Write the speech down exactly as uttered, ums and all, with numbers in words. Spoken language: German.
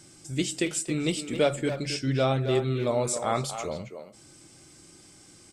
Wichtigsten nicht überführten Schüler neben Lance Armstrong.